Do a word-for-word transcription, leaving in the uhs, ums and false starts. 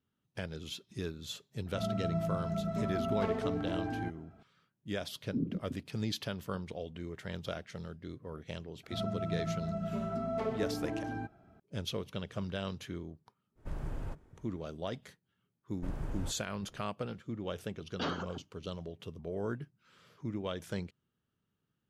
and is is investigating firms, it is going to come down to, yes, can are the, can these ten firms all do a transaction or do or handle this piece of litigation? Yes, they can. And so it's going to come down to, who do I like? Who who sounds competent? Who do I think is going to be most presentable to the board? Who do I think